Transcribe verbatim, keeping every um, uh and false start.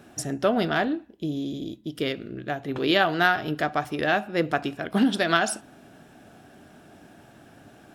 sentó muy mal y, y que la atribuía a una incapacidad de empatizar con los demás.